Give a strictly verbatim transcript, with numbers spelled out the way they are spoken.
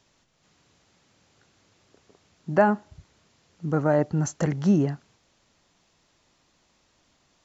да бывает ностальгия